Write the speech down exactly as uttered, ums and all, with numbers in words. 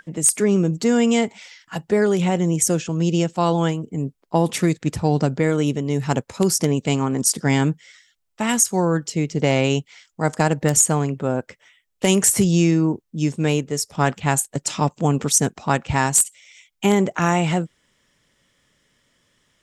this dream of doing it. I barely had any social media following, and all truth be told, I barely even knew how to post anything on Instagram. Fast forward to today, where I've got a best-selling book. Thanks to you, you've made this podcast a top one percent podcast. And I have